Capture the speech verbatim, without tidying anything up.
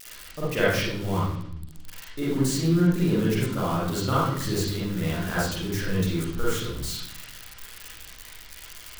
Objection one. It would seem that the image of God does not exist in man as to the Trinity of persons.